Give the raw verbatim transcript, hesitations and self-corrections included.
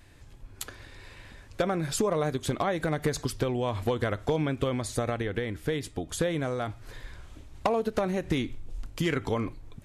Tämän suoran lähetyksen aikana keskustelua voi käydä kommentoimassa Radio Dayn Facebook-seinällä. Aloitetaan heti kirkon